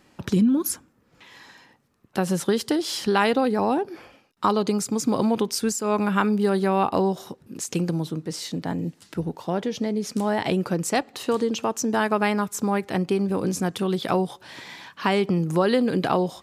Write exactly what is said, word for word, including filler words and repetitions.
ablehnen muss? Das ist richtig, leider ja. Allerdings muss man immer dazu sagen, haben wir ja auch, das klingt immer so ein bisschen dann bürokratisch, nenne ich es mal, ein Konzept für den Schwarzenberger Weihnachtsmarkt, an den wir uns natürlich auch halten wollen und auch